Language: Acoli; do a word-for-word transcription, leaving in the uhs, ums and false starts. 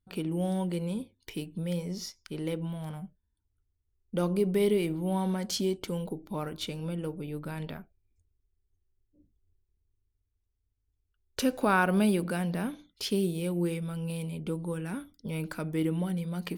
kilwongogi ni pygmies I leb munu dok gibedo I bunga ma tye tung kupoto ceng me lobo Uganda. Tekwaro me Uganda tye iye wer ma ngeny I dogola nyo I kabedo moni ma